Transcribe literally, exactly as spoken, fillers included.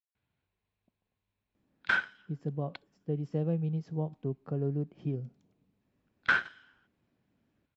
It's about thirty seven minutes' walk to Kelulut Hill.